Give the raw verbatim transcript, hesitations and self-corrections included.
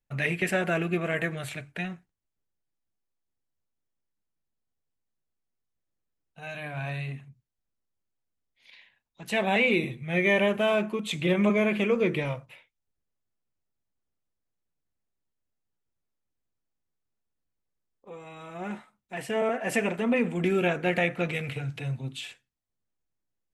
दही के साथ आलू के पराठे मस्त लगते हैं। अरे भाई। अच्छा भाई, मैं कह रहा था कुछ गेम वगैरह खेलोगे क्या आप? अ, ऐसा ऐसा करते हैं भाई, वुड यू रैदर टाइप का गेम खेलते हैं कुछ।